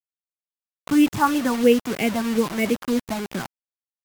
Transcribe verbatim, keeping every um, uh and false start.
Could you tell me the way to Adam Road Medical Center?